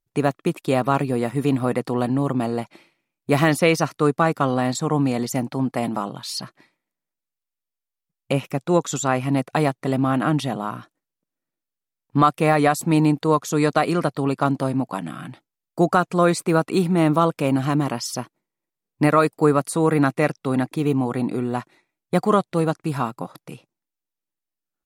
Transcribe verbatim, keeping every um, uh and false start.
ettivät pitkiä varjoja hyvin hoidetulle nurmelle, ja hän seisahtui paikalleen surumielisen tunteen vallassa. Ehkä tuoksu sai hänet ajattelemaan Angelaa. Makea jasmiinin tuoksu, jota iltatuuli kantoi mukanaan. Kukat loistivat ihmeen valkeina hämärässä. Ne roikkuivat suurina terttuina kivimuurin yllä ja kurottuivat pihaa kohti.